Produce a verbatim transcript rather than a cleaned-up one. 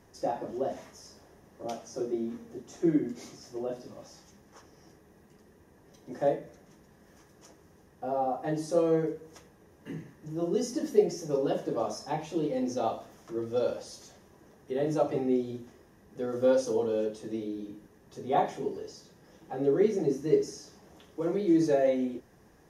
stack of lefts, right? So the, the two is to the left of us. Okay? Uh, and so the list of things to the left of us actually ends up reversed. It ends up in the, the reverse order to the, to the actual list. And the reason is this. When we use a,